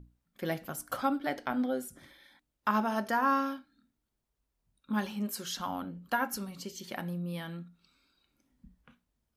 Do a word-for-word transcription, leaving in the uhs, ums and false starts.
vielleicht was komplett anderes, aber da mal hinzuschauen, dazu möchte ich dich animieren.